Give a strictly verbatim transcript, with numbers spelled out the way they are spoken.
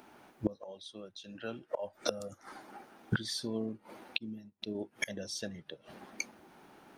was also a general of the Risorgimento and a senator.